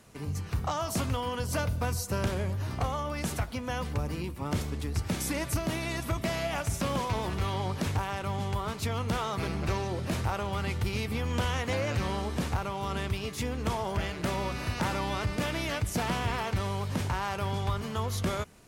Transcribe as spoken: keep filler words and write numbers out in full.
He's also known as a buster, always talking about what he wants, but just sits on his broke ass. So no, I don't want your number, no, I don't wanna give you mine, and no, I don't wanna meet you, no, and no, I don't want none of your time, no, I don't want no scrub.